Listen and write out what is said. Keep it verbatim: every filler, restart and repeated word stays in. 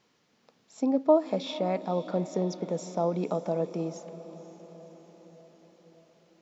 Singapore has shared our concerns with the Saudi authorities.